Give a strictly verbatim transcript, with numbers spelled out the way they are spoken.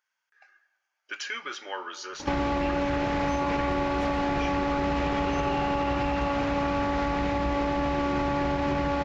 The tube is more resistant.